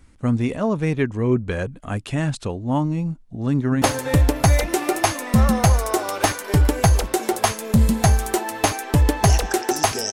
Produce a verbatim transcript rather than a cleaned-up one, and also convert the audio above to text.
From the elevated roadbed, I cast a longing, lingering